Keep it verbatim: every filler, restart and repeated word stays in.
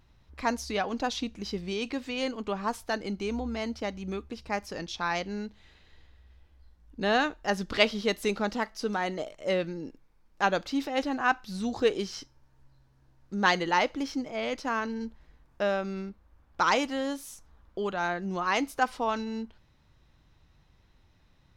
kannst du ja unterschiedliche Wege wählen und du hast dann in dem Moment ja die Möglichkeit zu entscheiden, ne, also breche ich jetzt den Kontakt zu meinen ähm, Adoptiveltern ab, suche ich meine leiblichen Eltern, ähm, beides oder nur eins davon.